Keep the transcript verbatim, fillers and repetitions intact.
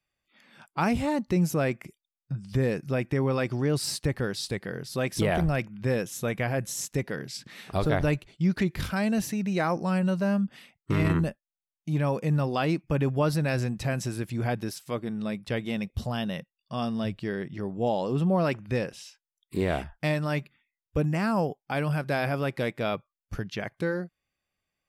I had things like this, like they were like real sticker stickers, like something yeah. like this. Like I had stickers. Okay. So like you could kind of see the outline of them mm-hmm. in, you know, in the light, but it wasn't as intense as if you had this fucking like gigantic planet on like your, your wall. It was more like this. Yeah. And like, but now I don't have that. I have like, like a projector.